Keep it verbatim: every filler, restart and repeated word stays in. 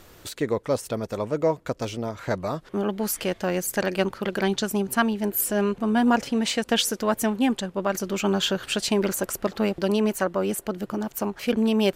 Lubuskiego Klastra Metalowego Katarzyna Heba. Lubuskie to jest region, który graniczy z Niemcami, więc my martwimy się też sytuacją w Niemczech, bo bardzo dużo naszych przedsiębiorstw eksportuje do Niemiec albo jest podwykonawcą firm niemieckich.